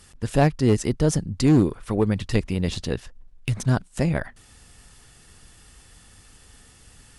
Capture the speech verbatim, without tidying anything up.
The fact is, it doesn't do for women to take the initiative. It's not fair.